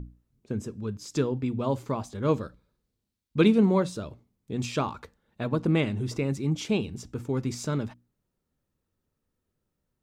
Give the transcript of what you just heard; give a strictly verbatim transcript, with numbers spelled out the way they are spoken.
since it would still be well frosted over, but even more so, in shock at what the man who stands in chains before the Son of